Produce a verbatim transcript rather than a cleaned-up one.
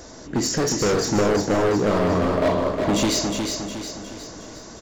Please test the small brown uh which is which is which is